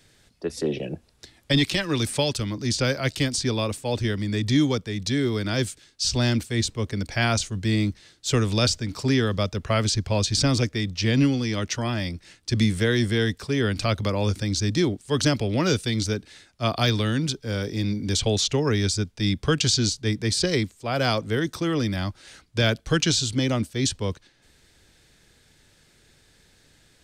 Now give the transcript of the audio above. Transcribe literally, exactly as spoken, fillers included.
decision. And you can't really fault them. At least I, I can't see a lot of fault here. I mean, they do what they do, and I've slammed Facebook in the past for being sort of less than clear about their privacy policy. Sounds like they genuinely are trying to be very, very clear and talk about all the things they do. For example, one of the things that uh, I learned uh, in this whole story is that the purchases, they, they say flat out, very clearly now, that purchases made on Facebook